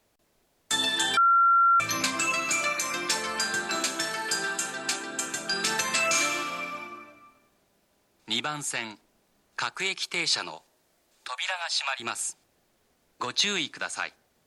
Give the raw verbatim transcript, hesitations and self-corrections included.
にばん線各駅停車の扉が閉まります。ご注意ください。